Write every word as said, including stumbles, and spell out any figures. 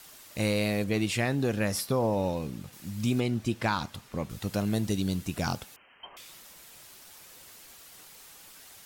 e via dicendo, il resto dimenticato, proprio totalmente dimenticato.